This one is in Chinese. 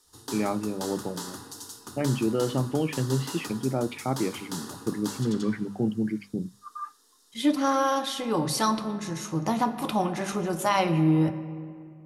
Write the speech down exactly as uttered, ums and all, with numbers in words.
了解了，我懂了。那你觉得像东玄和西玄最大的差别是什么呢？或者说他们有没有什么共通之处呢？其实它是有相通之处，但是它不同之处就在于，